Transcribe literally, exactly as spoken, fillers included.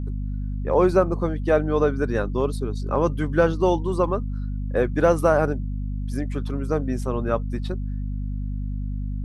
Ya o yüzden de komik gelmiyor olabilir yani. Doğru söylüyorsun. Ama dublajda olduğu zaman e, biraz daha hani bizim kültürümüzden bir insan onu yaptığı için